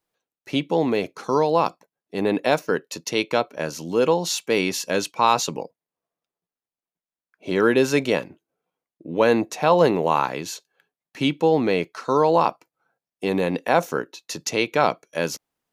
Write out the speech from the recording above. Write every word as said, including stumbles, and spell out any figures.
People may curl up in an effort to take up as little space as possible. Here it is again. When telling lies, people may curl up in an effort to take up as